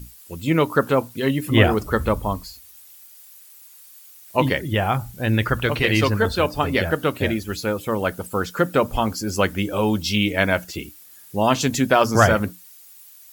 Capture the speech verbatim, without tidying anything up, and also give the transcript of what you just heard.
Well, do you know crypto? Are you familiar yeah. with CryptoPunks? Okay. Yeah, and the CryptoKitties. Okay, so CryptoPunks, yeah, yeah, CryptoKitties yeah. were sort of like the first. CryptoPunks is like the O G N F T. Launched in two thousand seven. Right.